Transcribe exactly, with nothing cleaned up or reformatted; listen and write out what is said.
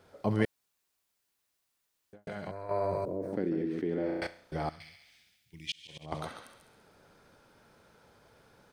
ami a Ferrier-féle bulis vonalak.